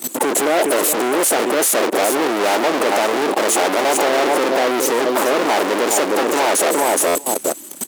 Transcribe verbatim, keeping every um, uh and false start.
कुठल्या एफडीए सारख्या सरकारी नियामक गटांनी प्रसाधनां तयार करता विशीं खर मार्गदर्शक तत्वां आसात.